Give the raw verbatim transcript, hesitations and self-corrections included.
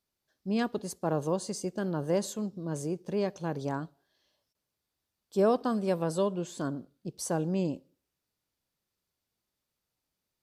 Μία από τις παραδόσεις ήταν να δέσουν μαζί τρία κλαριά και όταν διαβαζόντουσαν οι ψαλμοί